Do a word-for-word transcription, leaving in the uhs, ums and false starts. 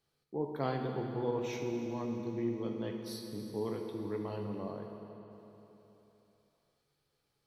What kind of applause should one deliver next in order to remain alive?